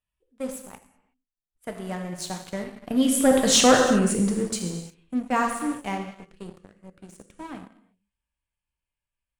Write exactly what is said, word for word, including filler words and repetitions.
"This way," said the young instructor, and he slipped a short fuse into the tube and fastened the end of the paper in a piece of twine.